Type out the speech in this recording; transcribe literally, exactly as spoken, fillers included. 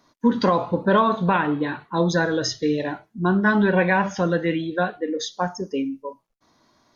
Purtroppo però sbaglia a usare la sfera, mandando il ragazzo alla deriva dello spazio-tempo.